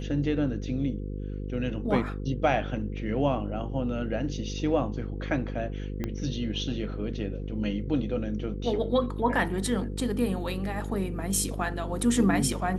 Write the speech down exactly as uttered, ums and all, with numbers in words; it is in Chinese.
生阶段的经历，就是那种被击败很绝望，然后呢燃起希望，最后看开，与自己与世界和解的，就每一部你都能就我我我我感觉这种这个电影我应该会蛮喜欢的，我就是蛮喜欢